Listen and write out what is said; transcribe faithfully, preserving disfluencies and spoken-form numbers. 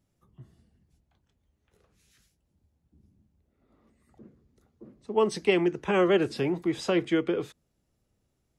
So once again, with the power of editing, we've saved you a bit of